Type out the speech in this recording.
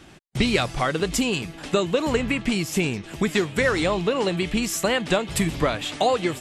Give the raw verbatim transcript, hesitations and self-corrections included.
Be a part of the team, the Little M V Ps team, with your very own Little M V P Slam Dunk Toothbrush. All your